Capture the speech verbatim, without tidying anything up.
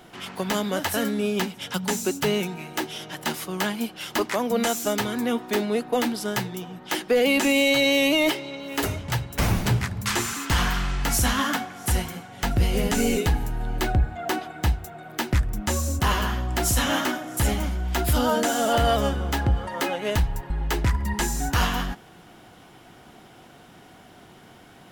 Kwa mama thani akupe tenge atafurahi, kwa kwangu na thamani upimwi kwa mzani. Baby asante baby, asante for love, yeah.